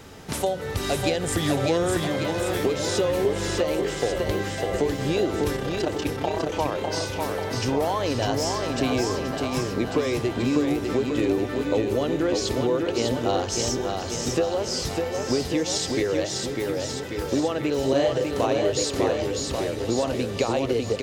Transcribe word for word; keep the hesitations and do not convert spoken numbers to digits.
Again for your word, your word. We're so thankful for you touching our hearts, drawing us to you. We pray that you would do a wondrous work in us. Fill us with your Spirit. We want to be led by your Spirit. We want to be guided